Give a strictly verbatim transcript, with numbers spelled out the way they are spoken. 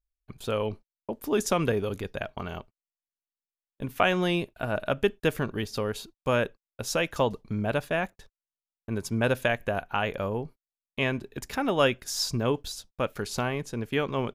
So hopefully someday they'll get that one out. And finally, uh, a bit different resource, but a site called MetaFact, and it's metafact dot i o. And it's kind of like Snopes, but for science. And if you don't know what